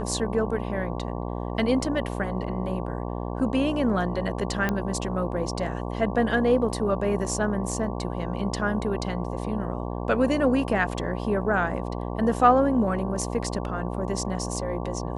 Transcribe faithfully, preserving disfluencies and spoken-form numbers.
of Sir Gilbert Harrington, an intimate friend and neighbour, who, being in London at the time of Mister Mowbray's death, had been unable to obey the summons sent to him in time to attend the funeral. But within a week after, he arrived, and the following morning was fixed upon for this necessary business.